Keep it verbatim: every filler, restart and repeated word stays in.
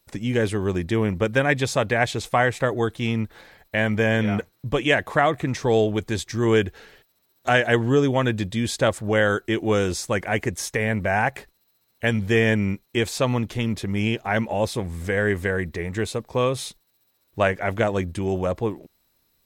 that you guys were really doing. But then I just saw Dash's fire start working, and then, yeah. but yeah, crowd control with this druid. I, I really wanted to do stuff where it was like I could stand back, and then if someone came to me, I'm also very, very dangerous up close. Like I've got like dual weapon